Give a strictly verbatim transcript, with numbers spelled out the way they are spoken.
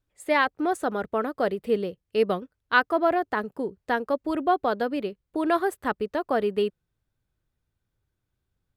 ସେ ଆତ୍ମସମର୍ପଣ କରିଥିଲେ ଏବଂ ଆକବର ତାଙ୍କୁ ତାଙ୍କ ପୂର୍ବ ପଦବୀରେ ପୁନଃସ୍ଥାପିତ କରିଦେଇ